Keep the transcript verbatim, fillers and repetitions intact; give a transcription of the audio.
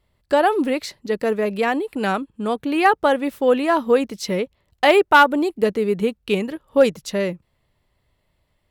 करम वृक्ष, जकर वैज्ञानिक नाम नोक्लिया परविफोलिया होइत छै, एहि पाबनिक गतिविधिक केन्द्र होइत छै।